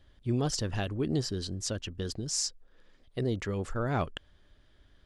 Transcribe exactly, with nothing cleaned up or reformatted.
You must have had witnesses in such a business." And they drove her out.